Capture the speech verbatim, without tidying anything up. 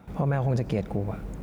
พ่อแม่คงจะเกลียดกูอะ